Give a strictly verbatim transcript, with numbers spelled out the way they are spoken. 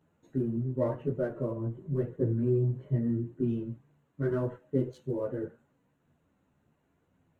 The water record, with the main tenant being Ranulph Fitzwater.